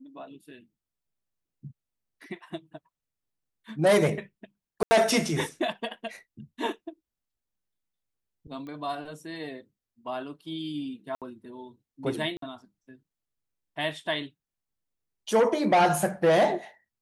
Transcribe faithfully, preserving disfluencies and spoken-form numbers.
बालू से नहीं नहीं, कोई अच्छी चीज। लंबे बालों से बालों की क्या बोलते हो, डिजाइन बना सकते हैं, हेयर स्टाइल। चोटी बांध सकते हैं।